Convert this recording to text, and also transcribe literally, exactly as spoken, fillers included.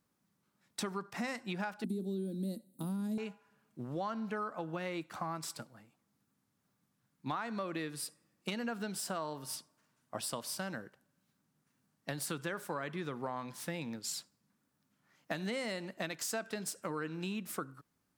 To repent, you have to be able to admit, I wander away constantly. My motives in and of themselves are self-centered. And so therefore I do the wrong things. And then an acceptance or a need for